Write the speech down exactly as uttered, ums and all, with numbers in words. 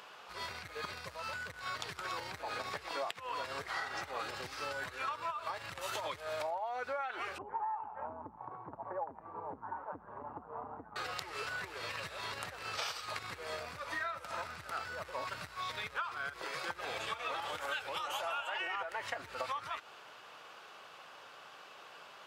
哦，对了。哎呦！那kjempebra.